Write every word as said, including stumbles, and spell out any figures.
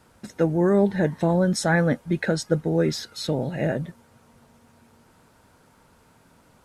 The world had fallen silent because the boy's soul had.